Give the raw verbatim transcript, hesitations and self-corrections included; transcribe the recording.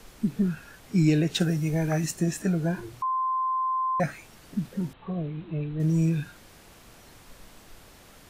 Uh-huh. Y el hecho de llegar a este, este lugar, viaje, uh-huh. el, el venir